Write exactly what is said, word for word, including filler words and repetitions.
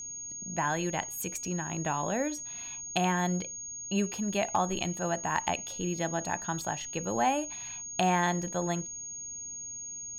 valued at sixty-nine dollars, and you can get all the info at that at katiedelblatt.com slash giveaway, and the link